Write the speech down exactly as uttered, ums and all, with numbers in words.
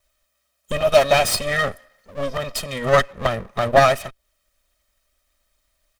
You know that last year we went to New York, my, my wife and